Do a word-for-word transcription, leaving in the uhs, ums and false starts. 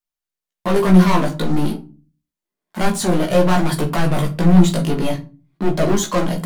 Oliko ne haalattu niin? Ratsuille ei varmasti kaiverrettu muistokiviä, mutta uskon, että